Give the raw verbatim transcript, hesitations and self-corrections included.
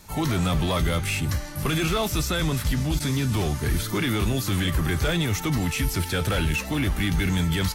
Ходы на благо общины. Продержался Саймон в кибуце недолго и вскоре вернулся в Великобританию, чтобы учиться в театральной школе при Бирмингемском